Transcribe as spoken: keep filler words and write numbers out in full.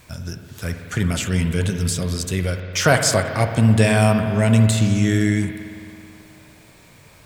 Uh, that they pretty much reinvented themselves as Devo. Tracks like Up and Down, Running to You,